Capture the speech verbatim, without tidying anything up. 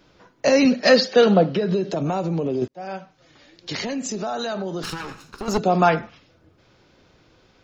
אין אסתר מגדת עמה ומולדתה, ככן ציווה עליה מרדכי. כתוב זה פעמיים.